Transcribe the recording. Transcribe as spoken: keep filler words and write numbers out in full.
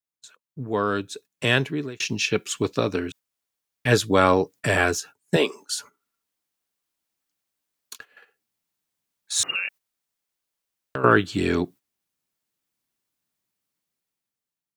words, and relationships with others, as well as things. So where are you